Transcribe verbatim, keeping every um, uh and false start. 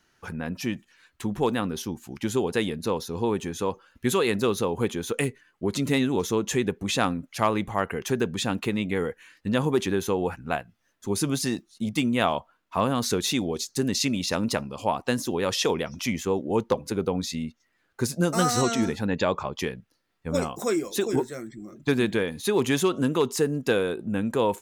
很难去突破那样的束缚。就是我在演奏的时候会觉得说，比如说我演奏的时候我会觉得说，哎，我今天如果说吹的不像 Charlie Parker， 吹的不像 Kenny Garrett， 人家会不会觉得说我很烂？我是不是一定要好像舍弃我真的心里想讲的话，但是我要秀两句说我懂这个东西？可是那那个时候就有点像在交考卷。有没有会, 会有会有这样的情况？对对对，所以我觉得说能够真的能够